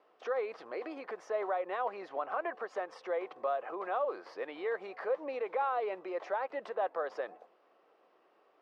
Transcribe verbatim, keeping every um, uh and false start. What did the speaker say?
Straight, maybe he could say right now he's one hundred percent straight, but who knows? In a year he could meet a guy and be attracted to that person.